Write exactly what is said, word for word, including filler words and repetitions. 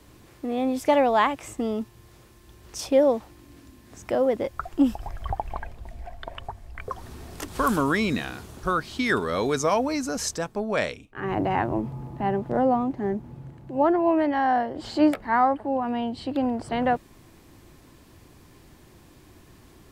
Man, you just gotta relax and chill. Just go with it. For Marina, her hero is always a step away. I had to have him. I've had him for a long time. Wonder Woman, uh, she's powerful. I mean, she can stand up.